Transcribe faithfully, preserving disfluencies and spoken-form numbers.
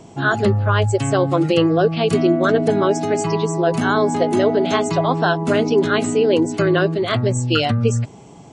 Apartment prides itself on being located in one of the most prestigious locales that Melbourne has to offer, granting high ceilings for an open atmosphere. This